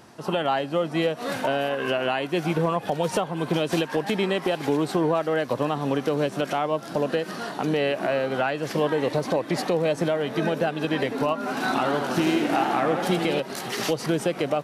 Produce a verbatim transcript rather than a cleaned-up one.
আসলে ৰাইজৰ যি ৰাইজে যি ধৰণৰ সমস্যাৰ সন্মুখীন হৈছিলে প্ৰতিদিনে ইয়াত গৰু চুৰ হোৱাৰ দৰে ঘটনা সংঘটিত হৈ আছিল তাৰ ফলতে আমি ৰাইজ আসলতে যথেষ্ট অতিষ্ঠ হৈ আছিল আৰু ইতিমধ্যে আমি যদি দেখুৱাওঁ আৰক্ষী আৰক্ষী উপস্থিত হৈছে কেইবা